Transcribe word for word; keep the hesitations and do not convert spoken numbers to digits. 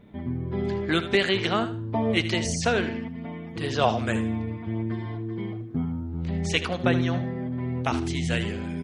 Le pèlerin était seul désormais. Ses compagnons partis ailleurs.